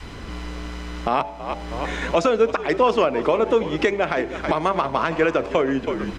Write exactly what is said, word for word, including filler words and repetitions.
嚇！我相信對大多數人嚟講咧，都已經咧係慢慢慢慢嘅咧就退咗。